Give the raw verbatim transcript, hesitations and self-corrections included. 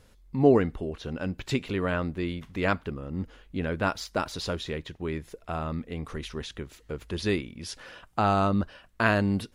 more important, and particularly around the, the abdomen, you know, that's that's associated with um, increased risk of, of disease. Um, and